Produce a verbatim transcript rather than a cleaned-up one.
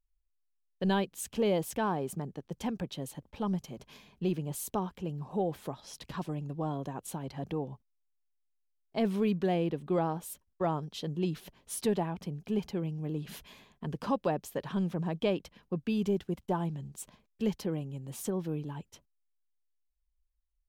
The night's clear skies meant that the temperatures had plummeted, leaving a sparkling hoarfrost covering the world outside her door. Every blade of grass, branch and leaf stood out in glittering relief, and the cobwebs that hung from her gate were beaded with diamonds, glittering in the silvery light.